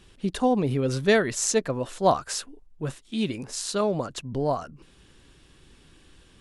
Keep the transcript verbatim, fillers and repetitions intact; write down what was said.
He told me he was very sick of a flux with eating so much blood.